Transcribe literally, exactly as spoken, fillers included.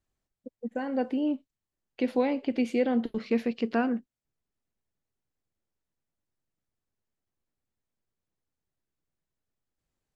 Pensando a ti. ¿Qué fue? ¿Qué te hicieron tus jefes? ¿Qué tal?